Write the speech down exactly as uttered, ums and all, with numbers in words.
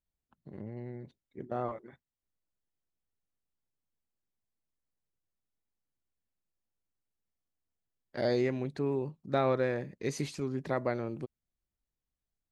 Hum, que da hora. Aí é muito da hora é, esse estilo de trabalho.